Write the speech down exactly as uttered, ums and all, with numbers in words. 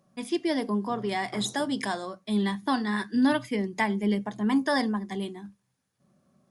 El municipio de Concordia está ubicado en la zona noroccidental del departamento del Magdalena.